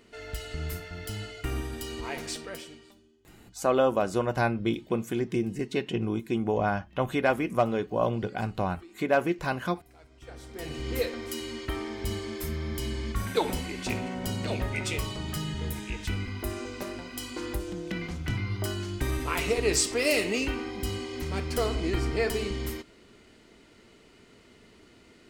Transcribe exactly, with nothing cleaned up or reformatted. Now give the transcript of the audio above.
Saul và Jonathan bị quân Philippines giết chết trên núi Kinh Boa, trong khi David và người của ông được an toàn. Khi David than khóc, My head is spinning, my tongue is heavy.